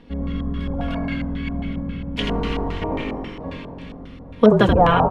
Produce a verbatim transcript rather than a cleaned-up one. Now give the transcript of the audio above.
What the